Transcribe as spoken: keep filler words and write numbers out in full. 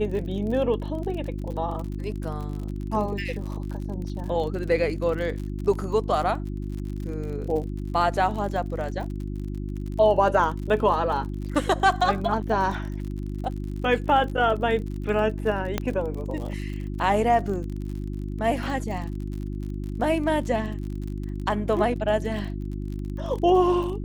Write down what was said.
이제 밈으로 탄생이 됐구나. 그니까. 아우 주허가선지야. 어 근데 내가 이거를 너 그것도 알아? 그 뭐? 마자 화자 브라자? 어 맞아. 나 그거 알아. 마이 마자. 마이 파자. 마이 브라자. 이렇게 되는 거잖아. I love my 화자. 마이 마자. and my 브라자. 오.